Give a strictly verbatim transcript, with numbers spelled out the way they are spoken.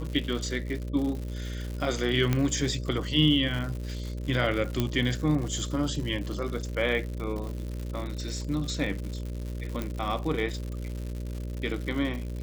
porque yo sé que tú has leído mucho de psicología y la verdad tú tienes como muchos conocimientos al respecto. Entonces, no sé, pues te contaba por eso, porque quiero que me,